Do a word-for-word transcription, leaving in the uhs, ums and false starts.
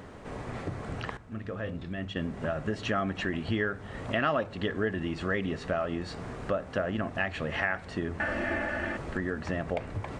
I'm going to go ahead and dimension uh, this geometry to here, and I like to get rid of these radius values, but uh, you don't actually have to for your example.